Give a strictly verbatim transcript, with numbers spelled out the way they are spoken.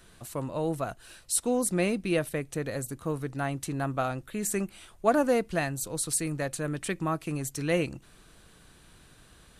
from over. Schools may be affected as the COVID nineteen number are increasing. What are their plans? Also seeing that uh, matric marking is delaying.